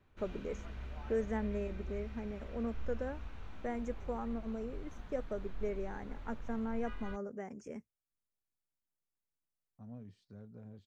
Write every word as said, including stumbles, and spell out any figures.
yapabilir, gözlemleyebilir. Hani o noktada bence puanlamayı üst yapabilir yani. Akranlar yapmamalı bence. Ama üstler de her